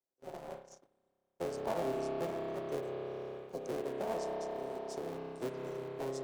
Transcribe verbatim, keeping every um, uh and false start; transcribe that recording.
Yes. It's always been a good, a good advisor to, to give me most